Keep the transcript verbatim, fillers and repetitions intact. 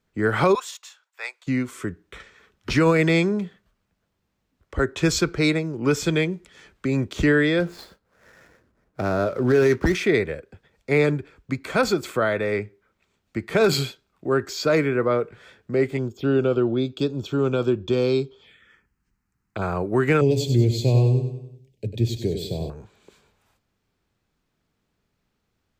your host. Thank you for joining, participating, listening, being curious. Uh, really appreciate it. And because it's Friday, because we're excited about making through another week, getting through another day, uh, we're going to listen to a song, a disco song.